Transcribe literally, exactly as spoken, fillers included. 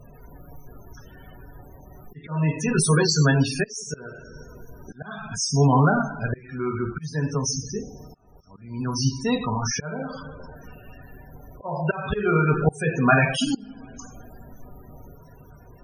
Et qu'en été, le soleil se manifeste là, à ce moment-là, avec le, le plus d'intensité, en luminosité comme en chaleur. Or, d'après le, le prophète Malachie,